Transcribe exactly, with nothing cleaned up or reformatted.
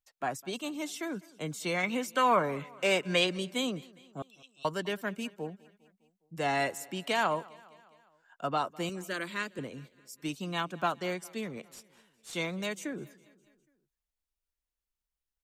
By speaking his truth and sharing his story, it made me think of all the different people that speak out about things that are happening, speaking out about their experience, sharing their truth.